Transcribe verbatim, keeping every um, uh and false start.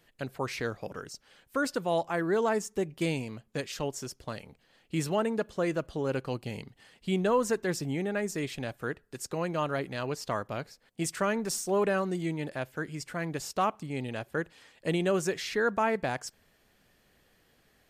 and for shareholders. First of all, I realized the game that Schultz is playing. He's wanting to play the political game. He knows that there's a unionization effort that's going on right now with Starbucks. He's trying to slow down the union effort. He's trying to stop the union effort. And he knows that share buybacks